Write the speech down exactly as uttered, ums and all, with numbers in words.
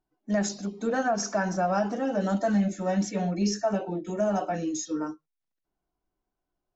L'estructura dels cants de batre denoten la influència morisca a la cultura de la península.